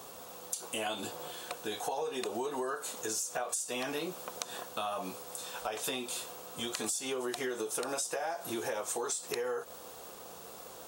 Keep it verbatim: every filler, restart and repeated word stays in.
And the quality of the woodwork is outstanding. Um, I think you can see over here the thermostat. You have forced air